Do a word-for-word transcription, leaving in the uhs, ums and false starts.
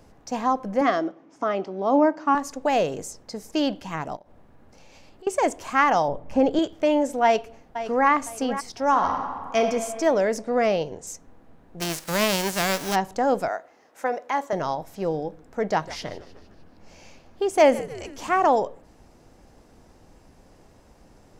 to help them find lower-cost ways to feed cattle. He says cattle can eat things like, like grass seed straw and distillers' grains. These grains are left over from ethanol fuel production. He says cattle